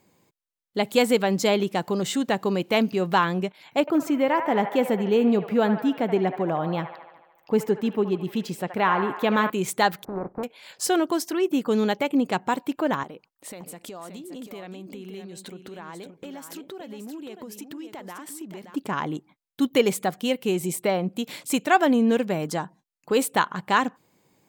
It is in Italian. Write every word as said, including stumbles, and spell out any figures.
La chiesa evangelica, conosciuta come Tempio Wang, è considerata la chiesa di legno più antica della Polonia. Questo tipo di edifici sacrali, chiamati stavkirche, sono costruiti con una tecnica particolare, senza chiodi, senza interamente chiodi, in legno strutturale, e la struttura dei muri è costituita da assi verticali. Tutte le stavkirche esistenti si trovano in Norvegia, questa a Karp.